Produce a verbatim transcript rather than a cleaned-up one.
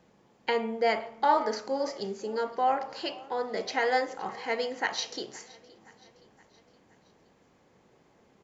and that all the schools in Singapore take on the challenge of having such kits.